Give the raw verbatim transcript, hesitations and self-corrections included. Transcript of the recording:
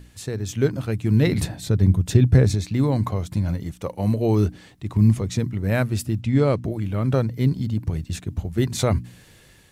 Sættes løn regionalt, så den kunne tilpasses leveomkostningerne efter området. Det kunne for eksempel være, hvis det er dyrere at bo i London end i de britiske provinser.